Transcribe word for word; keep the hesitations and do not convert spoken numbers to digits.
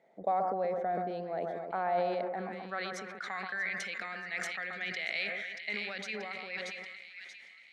walk away from being like, I am ready to conquer and take on the next part of my day, and what do you walk away with?